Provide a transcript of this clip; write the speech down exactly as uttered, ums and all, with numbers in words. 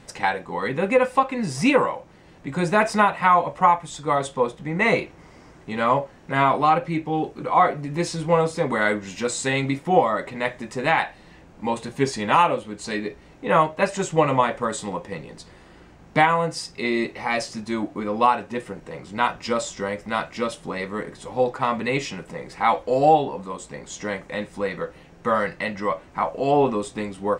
category, they'll get a fucking zero, because that's not how a proper cigar is supposed to be made. You know, now a lot of people are, this is one of those things where I was just saying before, connected to that, most aficionados would say that, you know, that's just one of my personal opinions. Balance, it has to do with a lot of different things, not just strength, not just flavor. It's a whole combination of things, how all of those things, strength and flavor, burn and draw, how all of those things work